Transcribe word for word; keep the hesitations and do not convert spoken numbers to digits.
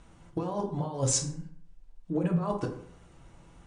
Well, Mollison, what about them?